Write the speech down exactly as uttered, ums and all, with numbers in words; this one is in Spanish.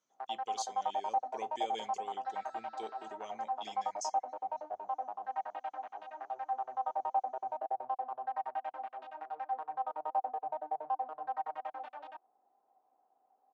y personalidad propia dentro del conjunto urbano linense.